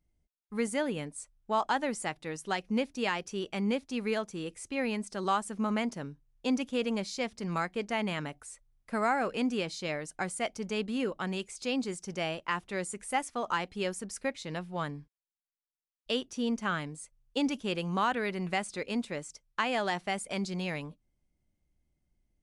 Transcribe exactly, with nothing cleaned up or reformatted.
resilience, while other sectors like Nifty I T and Nifty Realty experienced a loss of momentum, indicating a shift in market dynamics. Kararo India shares are set to debut on the exchanges today after a successful I P O subscription of one point one eight times, indicating moderate investor interest. I L F S Engineering